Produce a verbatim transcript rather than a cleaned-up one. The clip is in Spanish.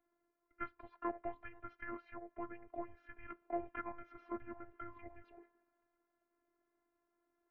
Estos campos de investigación pueden coincidir, aunque no necesariamente es lo mismo.